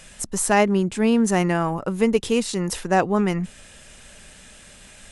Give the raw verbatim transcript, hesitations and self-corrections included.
It's beside me dreams I know of vindications for that woman.